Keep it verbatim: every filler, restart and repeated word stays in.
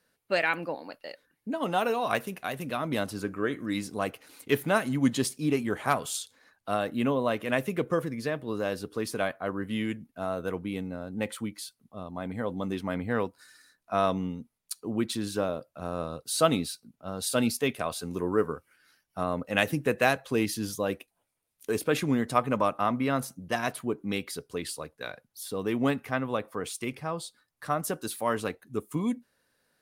but I'm going with it. No, not at all. I think I think ambiance is a great reason. Like, if not, you would just eat at your house. Uh, you know, like, and I think a perfect example of that is a place that I, I reviewed uh, that'll be in uh, next week's uh, Miami Herald, Monday's Miami Herald, um, which is uh, uh, Sonny's, uh, Sonny Steakhouse in Little River. Um, and I think that that place is like, especially when you're talking about ambiance, that's what makes a place like that. So they went kind of like for a steakhouse concept as far as like the food,